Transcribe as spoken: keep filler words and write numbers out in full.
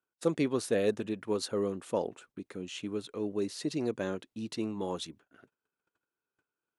Some people said that it was her own fault because she was always sitting about eating marzipan.